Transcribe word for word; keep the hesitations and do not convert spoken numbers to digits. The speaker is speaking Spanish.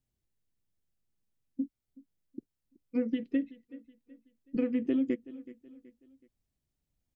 Repite, repite lo que...